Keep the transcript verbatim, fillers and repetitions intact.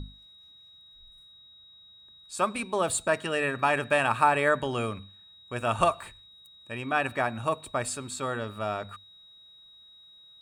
Some people have speculated it might have been a hot air balloon with a hook, that he might have gotten hooked by some sort of uh,